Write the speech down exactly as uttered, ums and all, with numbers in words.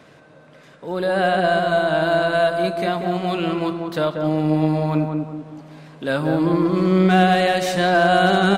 أولئك هم المتقون لهم ما يشاءون